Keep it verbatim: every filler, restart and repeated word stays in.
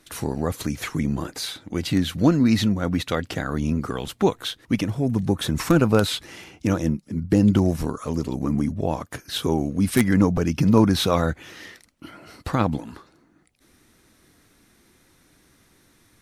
for roughly three months, which is one reason why we start carrying girls' books. We can hold the books in front of us, you know, and bend over a little when we walk, so we figure nobody can notice our problem.